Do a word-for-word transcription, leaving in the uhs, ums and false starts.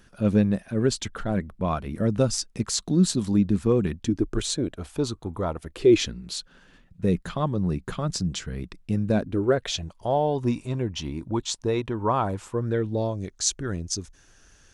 of an aristocratic body are thus exclusively devoted to the pursuit of physical gratifications. They commonly concentrate in that direction all the energy which they derive from their long experience of